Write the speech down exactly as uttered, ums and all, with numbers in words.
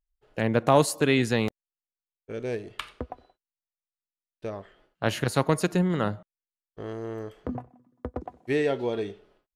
Ainda tá os três ainda. Pera aí. Tá. Acho que é só quando você terminar. Ah. Vê aí agora aí.